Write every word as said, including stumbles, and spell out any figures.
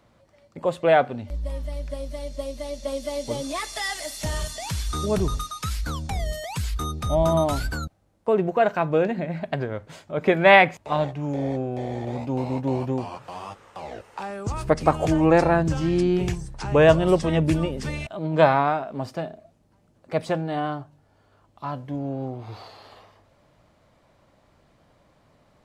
Ini cosplay apa nih? Waduh. Oh. Kok dibuka ada kabelnya ya? Aduh. Oke, okay, next. Aduh. Duh, duh, duh, duh. Spektakuler anjing. Bayangin lo punya bini. Enggak, maksudnya captionnya. Aduh.